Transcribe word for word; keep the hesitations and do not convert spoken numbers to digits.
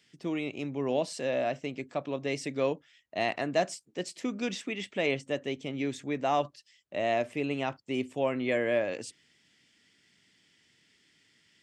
tour in, in Borås, uh, I think a couple of days ago. Uh, and that's that's two good Swedish players that they can use without uh, filling up the foreign year. Uh,